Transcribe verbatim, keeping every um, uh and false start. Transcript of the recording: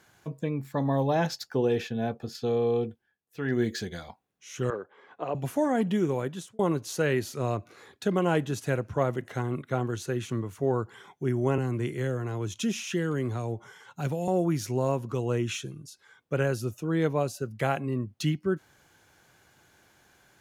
something from our last Galatian episode three weeks ago. Sure. Uh, before I do, though, I just wanted to say, uh, Tim and I just had a private con- conversation before we went on the air, and I was just sharing how I've always loved Galatians, but as the three of us have gotten in deeper